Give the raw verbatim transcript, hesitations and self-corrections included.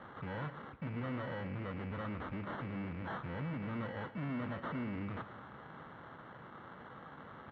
Mówiono o budowie bramki, mówiono o innowacyjnych